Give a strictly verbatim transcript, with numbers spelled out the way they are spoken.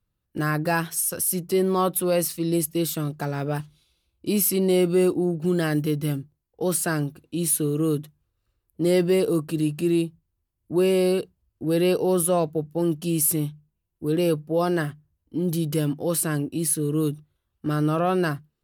na-aga site North West Filling Station Calabar isi n'ebe ugwu na ndịda Usang Iso Road n'ebe okirikiri wee were ụzọ ọpụpụ nke ise were pụọ na ndịda Usang Iso Road ma nọrọ na